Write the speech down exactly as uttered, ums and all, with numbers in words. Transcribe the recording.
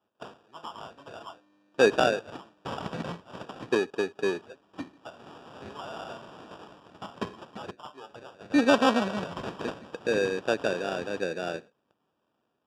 คือคือคือคือคือเออเข้าใจได้เข้าใจได้